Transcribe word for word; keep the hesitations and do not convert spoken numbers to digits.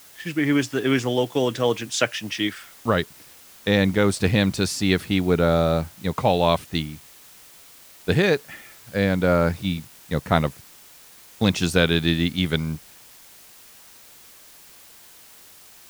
Excuse me, he was the, he was the local intelligence section chief. Right. And goes to him to see if he would, uh, you know, call off the the hit. And uh, he, you know, kind of flinches at it. It even